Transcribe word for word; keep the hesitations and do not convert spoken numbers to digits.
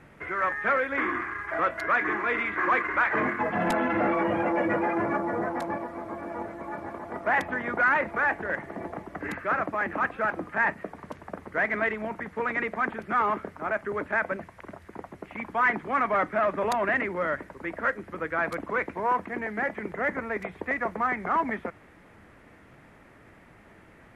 Of Terry Lee, the Dragon Lady Strikes Back. Faster, you guys, faster. We've got to find Hotshot and Pat. Dragon Lady won't be pulling any punches now, not after what's happened. She finds one of our pals alone anywhere. It'll be curtains for the guy, but quick. Oh, can imagine Dragon Lady's state of mind now, Mister